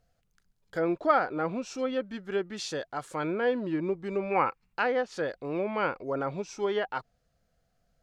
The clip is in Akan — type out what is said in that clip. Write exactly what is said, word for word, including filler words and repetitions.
Kanko a n'ahosuo yɛ bibire bi hyɛ afannan mmienu binom a ayɛ sɛ nwoma a wɔn ahosuo yɛ